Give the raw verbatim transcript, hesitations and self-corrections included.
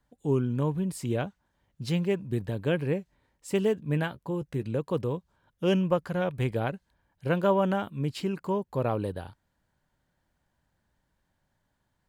ᱩᱞ-ᱱᱚᱵᱷᱤᱱᱥᱤᱭᱟ ᱡᱮᱜᱮᱫ ᱵᱤᱨᱫᱟᱹᱜᱟᱲ ᱨᱮ ᱥᱮᱞᱮᱫ ᱢᱮᱱᱟᱜ ᱠᱚ ᱛᱤᱨᱞᱟᱹ ᱠᱚᱫᱚ ᱟᱹᱱ ᱵᱟᱠᱷᱨᱟ ᱵᱷᱮᱜᱟᱨ ᱨᱟᱸᱜᱟᱣᱱᱟ ᱢᱤᱪᱷᱤᱞ ᱠᱚ ᱠᱚᱨᱟᱣ ᱞᱮᱫᱟ ᱾